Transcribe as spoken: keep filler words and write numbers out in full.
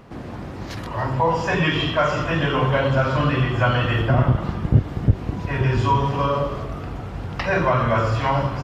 Renforcer l'efficacité de l'organisation de l'examen d'État et des autres évaluations